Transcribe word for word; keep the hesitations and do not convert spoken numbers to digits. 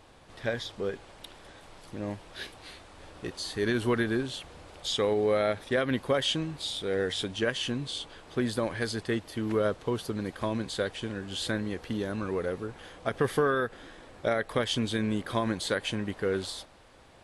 test, but you know, it's it is what it is. So uh, if you have any questions or suggestions, please don't hesitate to uh, post them in the comment section, or just send me a P M or whatever. I prefer uh, questions in the comment section because